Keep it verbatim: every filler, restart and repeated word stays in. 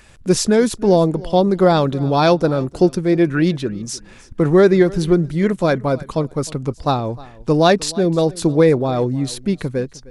The snows belong upon the ground in wild and uncultivated regions, but where the earth has been beautified by the conquest of the plow, the light snow melts away while you speak of it.